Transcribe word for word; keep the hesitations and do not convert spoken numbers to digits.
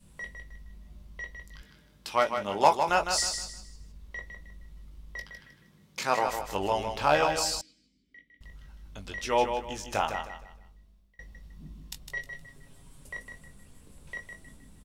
Tighten the lock nuts. Cut off the long tails. And the job is done.